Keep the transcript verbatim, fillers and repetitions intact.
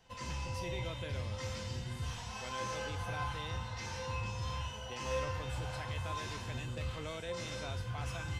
Chirigotero. Bueno, estos disfraces de modelos con sus chaquetas de diferentes colores mientras pasan